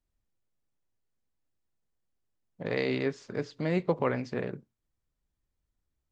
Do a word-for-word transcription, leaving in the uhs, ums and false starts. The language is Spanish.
Ey, es, es médico forense él.